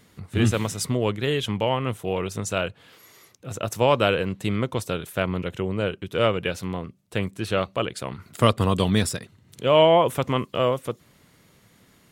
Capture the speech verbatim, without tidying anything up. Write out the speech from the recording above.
För mm. det är så här massa små grejer som barnen får. Och sen så här, alltså, att vara där en timme kostar femhundra kronor utöver det som man tänkte köpa liksom. För att man har dem med sig? Ja, för att man... Ja, för att